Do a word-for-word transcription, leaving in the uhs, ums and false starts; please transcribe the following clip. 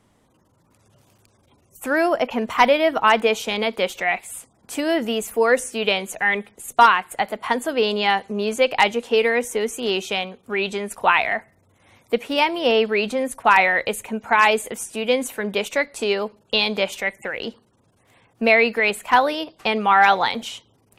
Through a competitive audition at districts, two of these four students earned spots at the Pennsylvania Music Educator Association Regions Choir. The P M E A Regions Choir is comprised of students from District two and District three. Mary Grace Kelly and Mara Lynch.